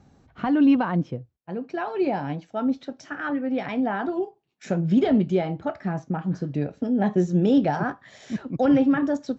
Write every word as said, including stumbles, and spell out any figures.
Hallo, liebe Antje. Hallo Claudia, ich freue mich total über die Einladung, schon wieder mit dir einen Podcast machen zu dürfen. Das ist mega. Und ich mache das total